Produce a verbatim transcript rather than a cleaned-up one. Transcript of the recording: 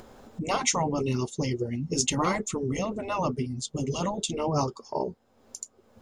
Natural vanilla flavoring is derived from real vanilla beans with little to no alcohol.